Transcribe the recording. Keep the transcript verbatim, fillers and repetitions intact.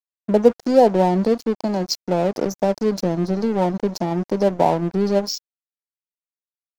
But the key advantage you can exploit is that you generally want to jump to the boundaries of